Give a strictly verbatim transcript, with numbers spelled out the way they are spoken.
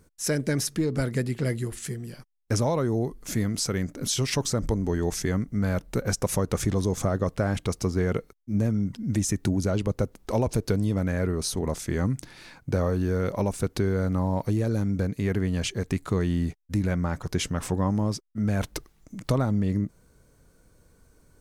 szerintem Spielberg egyik legjobb filmje. Ez arra jó film szerint, ez sok szempontból jó film, mert ezt a fajta filozófálgatást azt azért nem viszi túlzásba, tehát alapvetően nyilván erről szól a film, de hogy alapvetően a jelenben érvényes etikai dilemmákat is megfogalmaz, mert talán még